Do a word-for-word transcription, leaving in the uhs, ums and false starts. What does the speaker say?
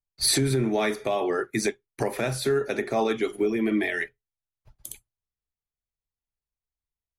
Susan Wise Bauer is a professor at the College of William and Mary.